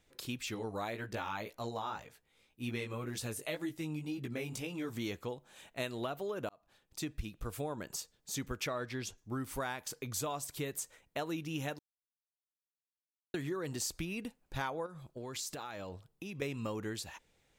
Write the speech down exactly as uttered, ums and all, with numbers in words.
keeps your ride or die alive. eBay Motors has everything you need to maintain your vehicle and level it up to peak performance. Superchargers, roof racks, exhaust kits, L E D headlights. Whether you're into speed, power, or style, eBay Motors